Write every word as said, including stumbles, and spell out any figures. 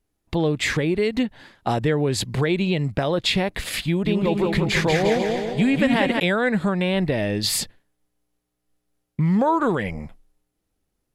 Garoppolo traded. Uh, there was Brady and Belichick feuding, feuding over, over control. control. You even you had Aaron Hernandez murdering